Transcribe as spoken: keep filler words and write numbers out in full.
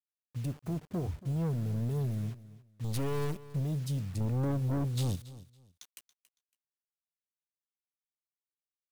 di púpọ̀ ní ọ̀nà mẹ́rin jẹ́ méjìdínlógójì.